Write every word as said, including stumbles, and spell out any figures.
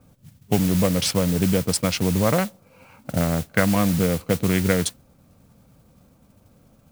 Помню баннер с вами «Ребята с нашего двора», команда, в которой играют